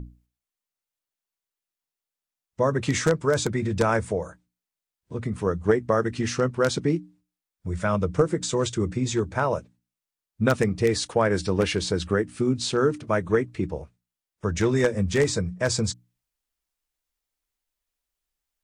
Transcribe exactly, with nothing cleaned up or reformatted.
Barbecue shrimp recipe to die for. Looking for a great barbecue shrimp recipe? We found the perfect source to appease your palate. Nothing tastes quite as delicious as great food served by great people. For Julia and Jason, Essence.